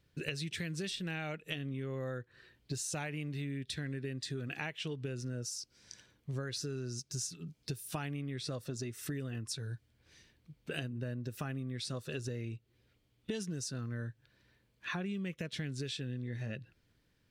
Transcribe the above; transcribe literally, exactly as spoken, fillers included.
As you transition out and you're deciding to turn it into an actual business versus des- defining yourself as a freelancer and then defining yourself as a business owner, how do you make that transition in your head?